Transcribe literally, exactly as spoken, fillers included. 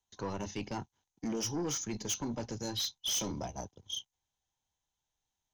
discográfica, los huevos fritos con patatas son baratos.